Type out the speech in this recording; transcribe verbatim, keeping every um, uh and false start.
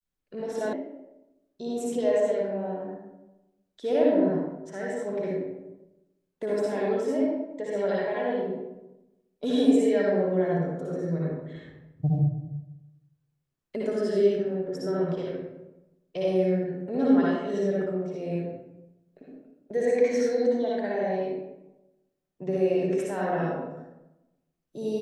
mostrarle y ni siquiera decirle como, quiero o no, ¿sabes? Como que te mostraba el dulce, te hacía la cara y, y se iba como borrando. Entonces, bueno, entonces yo dije como, pues no, no quiero. Em, normal, el señor como que desde que se subió tenía cara de, de, de que estaba bravo.